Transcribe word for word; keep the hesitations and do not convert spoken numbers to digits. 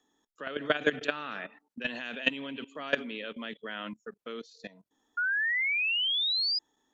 For I would rather die than have anyone deprive me of my ground for boasting.